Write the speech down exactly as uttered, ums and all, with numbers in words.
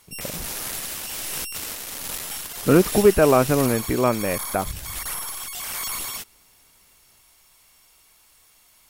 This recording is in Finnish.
Okay. No nyt kuvitellaan sellainen tilanne, että